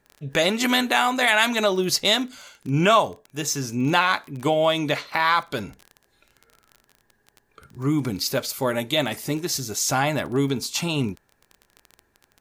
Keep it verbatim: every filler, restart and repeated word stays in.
Benjamin down there and I'm going to lose him? No, this is not going to happen. But Reuben steps forward. And again, I think this is a sign that Reuben's changed.